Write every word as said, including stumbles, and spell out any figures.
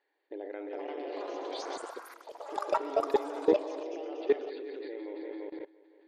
nella grande